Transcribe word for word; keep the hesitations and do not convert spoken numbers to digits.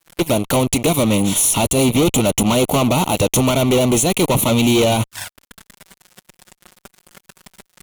and county governments. Hata hivyo, tunatumai kwamba atatuma rambirambi zake kwa familia.